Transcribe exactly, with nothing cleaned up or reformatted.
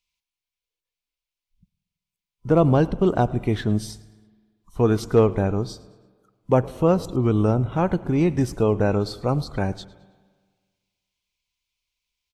There are multiple applications for these curved arrows, but first we will learn how to create these curved arrows from scratch.